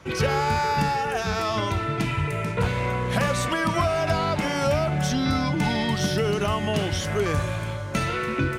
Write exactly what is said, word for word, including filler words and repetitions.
Child, ask me what I'll be up to, said I'm gonna spend